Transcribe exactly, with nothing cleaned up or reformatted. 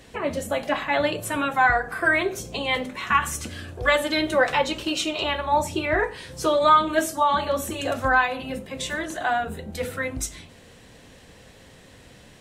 I'd just like to highlight some of our current and past resident or education animals here. So along this wall you'll see a variety of pictures of different